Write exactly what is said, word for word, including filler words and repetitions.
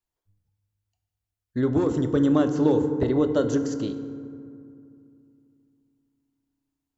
Любовь не понимает слов. Перевод таджикский.